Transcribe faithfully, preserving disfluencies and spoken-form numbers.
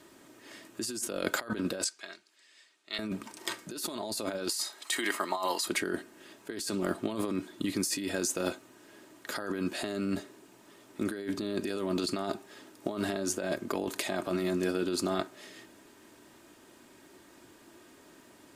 This is the Carbon desk pen, and this one also has two different models which are very similar. One of them you can see has the Carbon pen engraved in it, the other one does not. One has that gold cap on the end, the other does not.